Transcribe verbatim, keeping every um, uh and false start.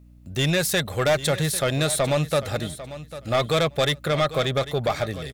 ଦିନେ ସେ ଘୋଡ଼ା ଚଢ଼ି ସୈନ୍ୟ ସମନ୍ତ ଧରି ନଗର ପରିକ୍ରମା କରିବାକୁ ବାହାରିଲେ।